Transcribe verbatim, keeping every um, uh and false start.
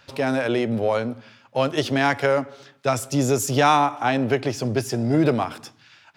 gerne erleben wollen. Und ich merke, dass dieses Jahr einen wirklich so ein bisschen müde macht.